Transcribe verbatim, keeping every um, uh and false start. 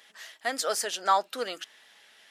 Antes, ou seja, na altura em que